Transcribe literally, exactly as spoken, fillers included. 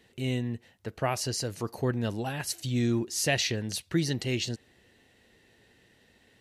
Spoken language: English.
in the process of recording the last few sessions, presentations.